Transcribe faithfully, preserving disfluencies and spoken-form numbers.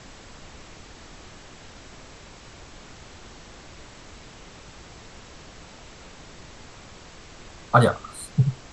ありゃ。